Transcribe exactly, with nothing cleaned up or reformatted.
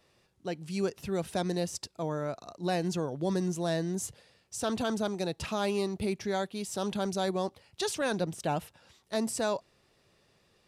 like view it through a feminist or a lens or a woman's lens. Sometimes I'm going to tie in patriarchy. Sometimes I won't. Just random stuff. And so